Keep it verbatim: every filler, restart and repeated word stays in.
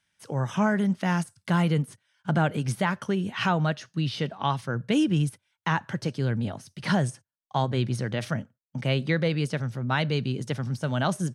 or hard and fast guidance about exactly how much we should offer babies at particular meals, because all babies are different. Okay. Your baby is different from my baby, is different from someone else's